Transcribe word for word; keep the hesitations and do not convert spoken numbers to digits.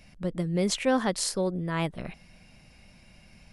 but the minstrel had sold neither.